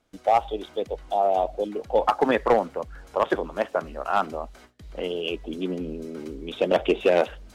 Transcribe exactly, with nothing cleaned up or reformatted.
di passo rispetto a, quello, a come è pronto, però secondo me sta migliorando e quindi mi, mi sembra che sia